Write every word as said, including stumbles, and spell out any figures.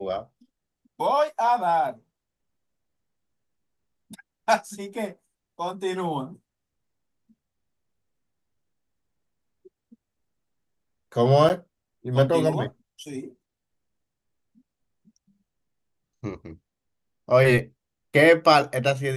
Jugado. Voy a dar. Así que continúa. ¿Cómo es? Y me toca a mí. Sí. Oye, ¿qué par... Esta sí es